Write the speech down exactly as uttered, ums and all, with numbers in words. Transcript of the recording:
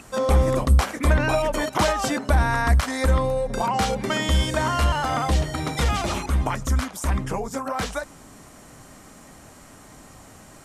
Me love it when she back it up on me now. Yeah. Bite your lips and close your eyes.